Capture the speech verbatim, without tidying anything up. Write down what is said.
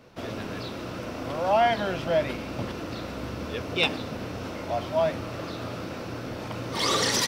Rider's ready. Yep. Yeah. Watch light.